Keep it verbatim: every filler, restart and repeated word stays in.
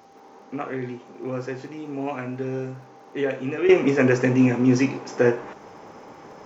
not really it was actually more under ya in a way misunderstanding ah music style